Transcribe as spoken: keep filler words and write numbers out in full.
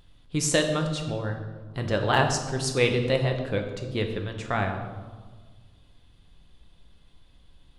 He said much more, and at last persuaded the head cook to give him a trial.